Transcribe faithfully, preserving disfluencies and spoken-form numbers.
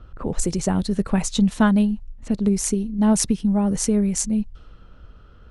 "Of course it is out of the question, Fanny," said Lucy, now speaking rather seriously.